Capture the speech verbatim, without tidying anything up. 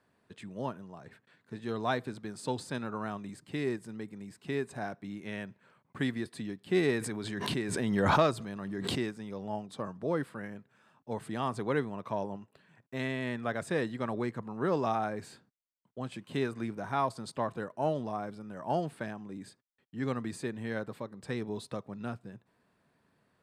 that you want in life, because your life has been so centered around these kids and making these kids happy. And previous to your kids, it was your kids and your husband, or your kids and your long-term boyfriend or fiance, whatever you want to call them. And like I said, you're going to wake up and realize once your kids leave the house and start their own lives and their own families, you're going to be sitting here at the fucking table stuck with nothing.